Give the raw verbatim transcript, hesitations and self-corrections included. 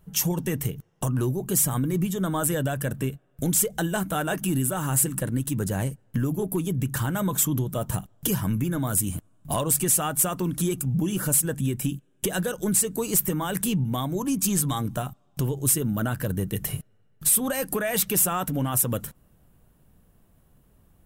छोड़ते थे और लोगों के सामने भी जो नमाजें अदा करते उनसे अल्लाह ताला की रिजा हासिल करने की बजाय लोगों को ये दिखाना मकसूद होता था कि हम भी नमाजी हैं। और उसके साथ साथ उनकी एक बुरी खसलत ये थी कि अगर उनसे कोई इस्तेमाल की मामूली चीज मांगता तो वो उसे मना कर देते थे। सूरह कुरैश के साथ मुनासबत।